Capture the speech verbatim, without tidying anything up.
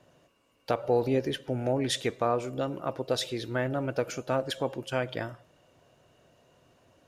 τα πόδια της που μόλις σκεπάζουνταν από τα σχισμένα μεταξωτά της παπουτσάκια